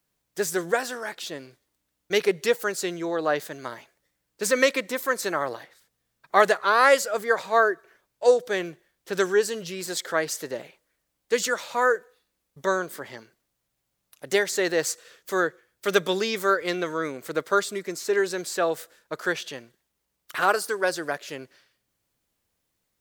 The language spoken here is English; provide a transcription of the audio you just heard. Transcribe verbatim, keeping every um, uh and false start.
Does the resurrection make a difference in your life and mine? Does it make a difference in our life? Are the eyes of your heart open to the risen Jesus Christ today? Does your heart burn for him? I dare say this, for, for the believer in the room, for the person who considers himself a Christian, how does the resurrection